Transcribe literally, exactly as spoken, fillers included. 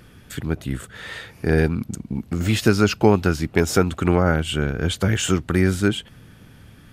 Afirmativo. Uh, vistas as contas e pensando que não haja as tais surpresas,